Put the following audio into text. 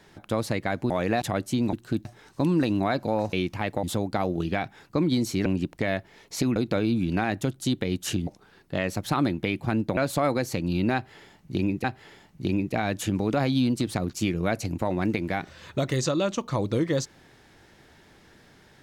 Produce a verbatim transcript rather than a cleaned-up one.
咗世界盃外咧，賽之外缺。咁另外一個係泰國數救回嘅。咁現時農業嘅少女隊員咧，卒之被全誒十三名被困動，所有嘅成員咧仍仍誒全部都喺醫院接受治療嘅，情況穩定㗎。嗱，其實咧足球隊嘅